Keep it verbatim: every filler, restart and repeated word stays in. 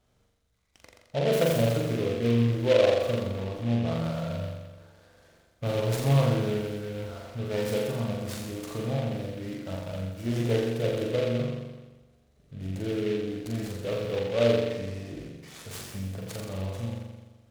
En fait, ça, c'est un truc que j'aurais bien voulu voir. Après, malheureusement, bah, malheureusement le, le réalisateur en a décidé autrement. Mais il y a eu un, un vieux égalité à deux balles. Les deux, les deux, ils ont perdu leur bras et puis ça s'est fini comme ça, malheureusement.